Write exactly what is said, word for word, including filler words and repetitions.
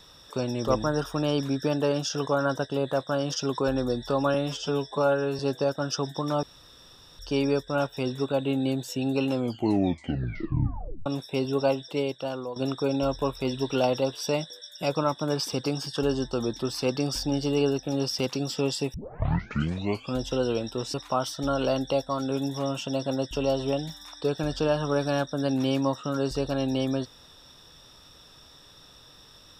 করে নেবেন। তো আপনাদের ফোনে এই ভিপিএনটা ইনস্টল করা না থাকলে এটা আপনারা ইনস্টল করে নেবেন। তো আমার ইনস্টল করার যেহেতু এখন সম্পূর্ণ কেউই আপনারা ফেসবুক আইডির নেম সিঙ্গেল নেমে পরিবর্তন এখন ফেসবুক আইডিতে এটা লগ ইন করে নেওয়ার পর ফেসবুক লাইট অ্যাপসে এখন আপনাদের সেটিংসে চলে যেতে হবে। তো সেটিংস নিচে দিকে দেখেন যে সেটিংস রয়েছে, এখানে চলে যাবেন। তো সে পার্সোনাল অ্যান্ড অ্যাকাউন্ট ইনফরমেশন এখানে চলে আসবেন। তো এখানে চলে আসার পর এখানে আপনাদের নেম অপশন রয়েছে, এখানে নেমে